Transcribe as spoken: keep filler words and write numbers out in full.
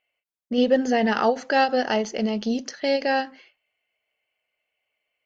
Neben seiner Aufgabe als Energieträger